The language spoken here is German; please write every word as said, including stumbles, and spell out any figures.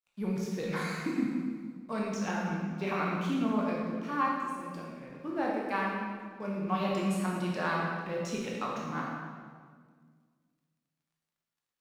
Jungsfilm. Und, ähm, wir haben am Kino, äh, geparkt, sind dann, äh, rübergegangen und neuerdings haben die da, äh, Ticketautomaten.